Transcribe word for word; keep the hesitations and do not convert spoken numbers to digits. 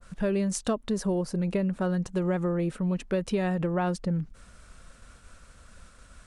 Napoleon stopped his horse and again fell into the reverie from which Berthier had aroused him.